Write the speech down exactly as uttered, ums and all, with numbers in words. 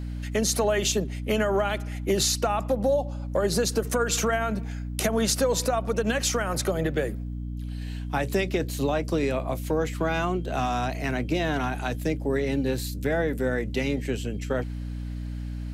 installation in Iraq is stoppable, or is this the first round? Can we still stop what the next round's going to be? I think it's likely a, a first round. Uh, and again, I, I think we're in this very, very dangerous and treacherous